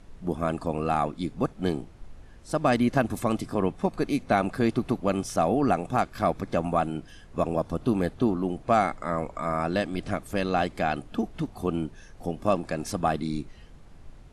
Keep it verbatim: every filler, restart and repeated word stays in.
บุหารของลาวอีกบทหนึ่งสบายดีท่านผู้ฟังที่เคารพพบกันอีกตามเคยทุกๆวันเสาร์หลังภาคข่าวประจำวันหวังว่าพ่อตู้แม่ตู้ลุงป้าอาวอาและมิตรแฟนรายการทุกๆคนคงพร้อมกันสบายดี